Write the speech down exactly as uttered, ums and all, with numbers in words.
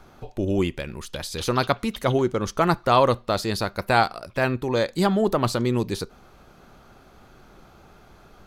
loppuhuipennus tässä. Se on aika pitkä huipennus, kannattaa odottaa siihen saakka. Tämä, tämän tulee ihan muutamassa minuutissa.